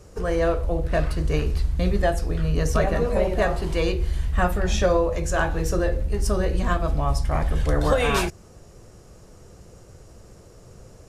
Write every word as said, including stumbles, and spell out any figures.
Lay out O P E B to date. Maybe that's what we need. It's like yeah, an O P E B to date. Have her show exactly so that so that you haven't lost track of where we're Please. at.